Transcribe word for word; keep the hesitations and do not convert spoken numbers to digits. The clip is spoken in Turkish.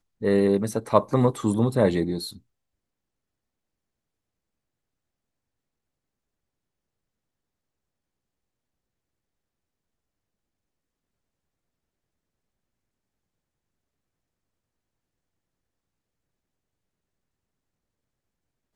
Ee, mesela tatlı mı tuzlu mu tercih ediyorsun?